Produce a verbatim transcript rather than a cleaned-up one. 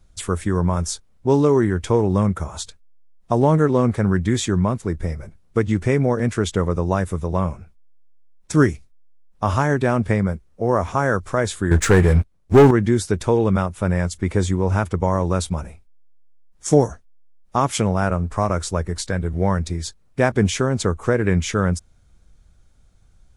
for fewer months will lower your total loan cost. A longer loan can reduce your monthly payment, but you pay more interest over the life of the loan. three. A higher down payment, or a higher price for your trade-in, will reduce the total amount financed because you will have to borrow less money. four. Optional add-on products like extended warranties, gap insurance or credit insurance